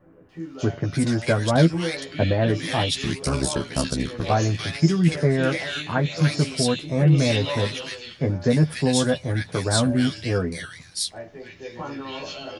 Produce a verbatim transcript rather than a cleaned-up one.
With Computers Done Right, a managed I T services company providing computer repair, I T support, and management in Venice, Florida, and surrounding areas.